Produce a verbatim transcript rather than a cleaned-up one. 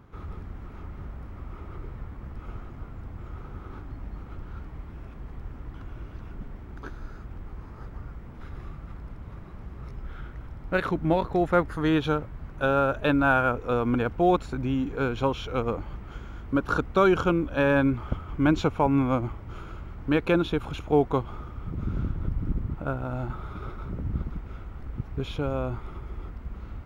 Werkgroep Morkhof heb ik verwezen uh, en naar uh, meneer Poort, die uh, zelfs uh, met getuigen en mensen van uh, meer kennis heeft gesproken. Uh, dus uh,